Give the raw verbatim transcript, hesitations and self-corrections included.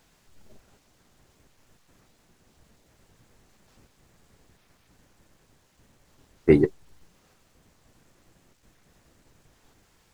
ella